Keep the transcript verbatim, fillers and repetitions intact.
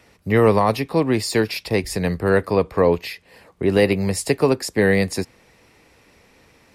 Neurological research takes an empirical approach, relating mystical experiences